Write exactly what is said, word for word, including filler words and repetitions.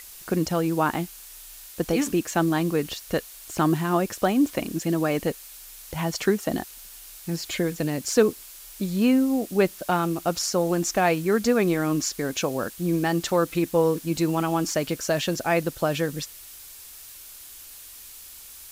Couldn't tell you why. But they yeah. speak some language that somehow explains things in a way that has truth in it. Has truth in it. So you, with um, Of Soul and Sky, you're doing your own spiritual work. You mentor people. You do one-on-one psychic sessions. I had the pleasure of